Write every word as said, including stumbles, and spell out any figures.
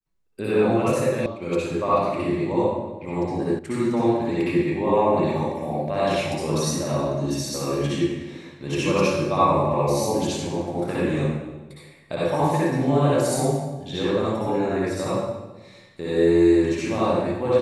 Euh, en vrai, c'est simple. Je fais partie québécois. J'entendais tout le temps que les Québécois, on ne les comprend pas. Je pense aussi à des stéréotypes. Mais tu vois, je te parle, on parle ensemble, je te comprends très bien. Après, en fait, moi, l'accent, j'ai aucun problème avec ça. Et tu vois, avec quoi